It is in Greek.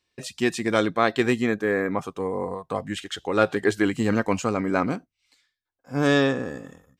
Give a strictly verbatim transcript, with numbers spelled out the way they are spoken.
έτσι και έτσι και τα λοιπά και δεν γίνεται με αυτό το, το abuse και ξεκολλάτε και στην τελική για μια κονσόλα μιλάμε. Ε,